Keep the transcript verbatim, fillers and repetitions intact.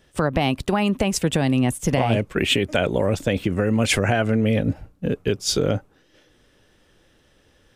for a bank. Dwayne, thanks for joining us today. Well, I appreciate that, Laura. Thank you very much for having me. And it's uh,